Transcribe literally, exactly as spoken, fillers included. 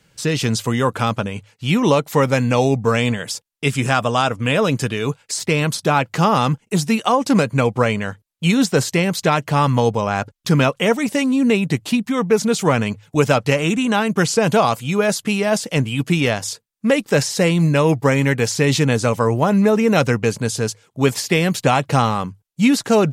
Decisions for your company, you look for the no-brainers. If you have a lot of mailing to do, Stamps dot com is the ultimate no-brainer. Use the Stamps dot com mobile app to mail everything you need to keep your business running with up to eighty-nine percent off U S P S and U P S. Make the same no-brainer decision as over one million other businesses with Stamps dot com. Use code